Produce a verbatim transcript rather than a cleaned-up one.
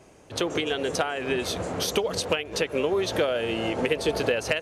To bilerne tager et stort spring teknologisk og med hensyn til deres